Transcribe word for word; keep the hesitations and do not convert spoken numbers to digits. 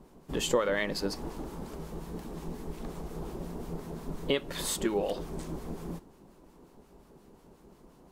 destroy their anuses. Imp stool.